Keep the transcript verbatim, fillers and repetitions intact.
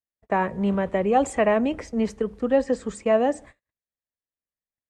ni materials ceràmics ni estructures associades